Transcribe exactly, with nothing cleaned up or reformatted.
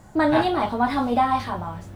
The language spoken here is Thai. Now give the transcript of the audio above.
มันไม่ได้หมายความว่าทำไม่ได้ค่ะบอส